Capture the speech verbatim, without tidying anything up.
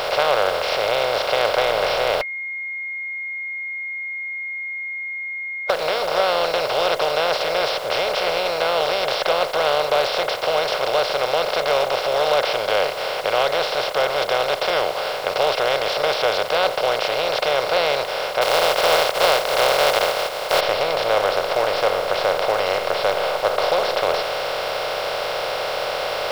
Counter Shane's campaign machine. New ground in political nastiness. Jeanne Shaheen now leads Scott Brown by six points with less than a month to go before Election Day. In August, the spread was down to two. And pollster Andy Smith says at that point, Shaheen's campaign had little choice but to go negative. Shaheen's numbers at forty-seven percent, forty-eight percent are close to a